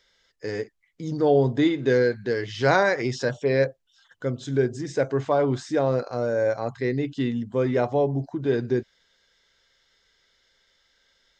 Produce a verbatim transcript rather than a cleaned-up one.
euh, inondé de, de gens et ça fait, comme tu l'as dit, ça peut faire aussi en- en- entraîner qu'il va y avoir beaucoup de, de